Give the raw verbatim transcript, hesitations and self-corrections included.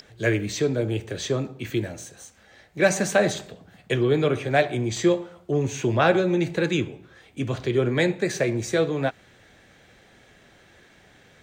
la División de Administración y Finanzas. Gracias a esto, el gobierno regional inició un sumario administrativo y posteriormente se ha iniciado una